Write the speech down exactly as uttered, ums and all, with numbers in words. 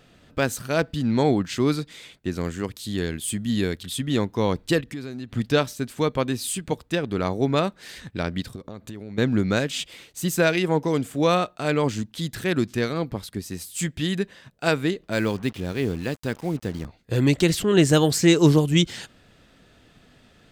passe rapidement à autre chose. Des injures qu'il euh, subit, euh, qu'il subit encore quelques années plus tard, cette fois par des supporters de la Roma. L'arbitre interrompt même le match. Si ça arrive encore une fois, alors je quitterai le terrain parce que c'est stupide, avait alors déclaré euh, l'attaquant italien. Euh, mais quelles sont les avancées aujourd'hui ?